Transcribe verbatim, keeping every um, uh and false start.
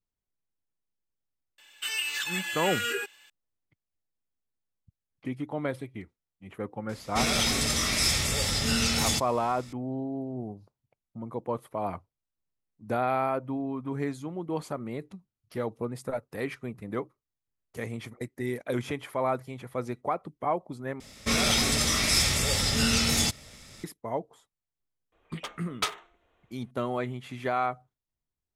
Então, o que que começa aqui? A gente vai começar a falar do. Como é que eu posso falar? Da, do, do resumo do orçamento, que é o plano estratégico, entendeu? Que a gente vai ter. Eu tinha te falado que a gente ia fazer quatro palcos, né? Três palcos. Então a gente já